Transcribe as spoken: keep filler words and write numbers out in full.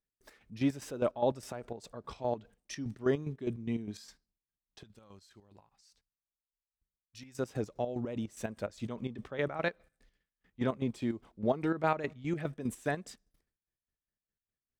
Jesus said that all disciples are called to bring good news to those who are lost. Jesus has already sent us. You don't need to pray about it. You don't need to wonder about it. You have been sent.